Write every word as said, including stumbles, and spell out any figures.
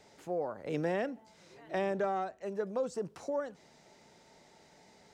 for. Amen? Amen. And, uh, and the most important